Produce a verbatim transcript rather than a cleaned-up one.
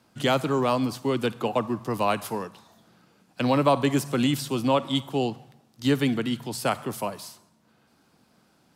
gathered around this word that God would provide for it. And one of our biggest beliefs was not equal giving, but equal sacrifice.